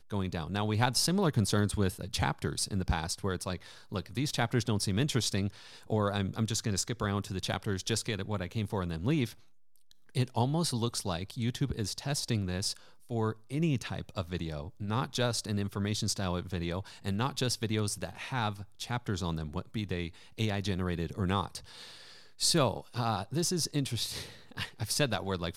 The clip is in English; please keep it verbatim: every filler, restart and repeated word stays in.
going down. Now, we had similar concerns with uh, chapters in the past, where it's like, look, if these chapters don't seem interesting, or I'm, I'm just going to skip around to the chapters, just get what I came for and then leave. It almost looks like YouTube is testing this for any type of video, not just an information style video, and not just videos that have chapters on them, what be they A I generated or not. So uh, this is interesting. I've said that word like